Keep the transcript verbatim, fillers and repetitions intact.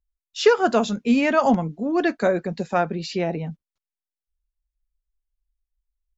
Sjoch it as in eare om in goede keuken te fabrisearjen.